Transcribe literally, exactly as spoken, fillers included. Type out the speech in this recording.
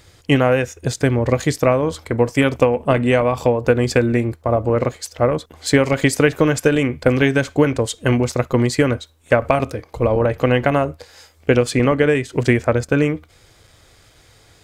Y una vez estemos registrados, que por cierto aquí abajo tenéis el link para poder registraros, si os registráis con este link tendréis descuentos en vuestras comisiones y aparte colaboráis con el canal, pero si no queréis utilizar este link,